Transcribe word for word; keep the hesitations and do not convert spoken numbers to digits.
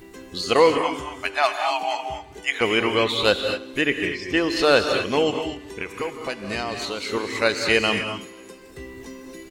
Вздрогнув, поднял голову, тихо выругался, перекрестился, зевнул, рывком поднялся, шурша сеном.